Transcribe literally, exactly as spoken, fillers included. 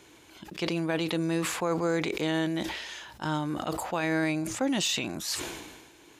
getting ready to move forward in um, acquiring furnishings.